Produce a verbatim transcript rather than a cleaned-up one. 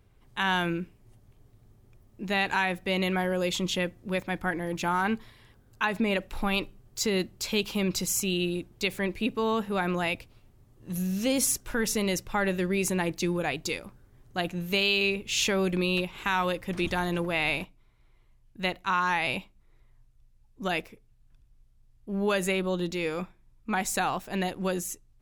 um, that I've been in my relationship with my partner, John, I've made a point to take him to see different people who I'm like, this person is part of the reason I do what I do. Like, they showed me how it could be done in a way that I, like, was able to do myself, and that was